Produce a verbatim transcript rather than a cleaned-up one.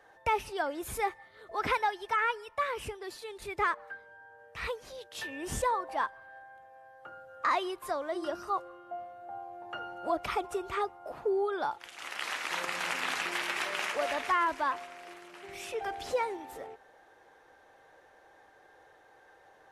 但是有一次，我看到一个阿姨大声地训斥他，他一直笑着。阿姨走了以后，我看见他哭了。我的爸爸是个骗子。